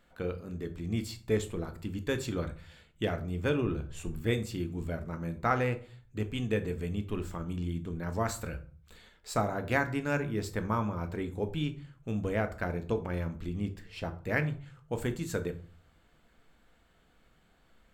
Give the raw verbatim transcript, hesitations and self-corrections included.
că îndepliniți testul activităților, iar nivelul subvenției guvernamentale depinde de venitul familiei dumneavoastră. Sara Gerdiner este mama a trei copii, un băiat care tocmai a împlinit șapte ani, o fetiță de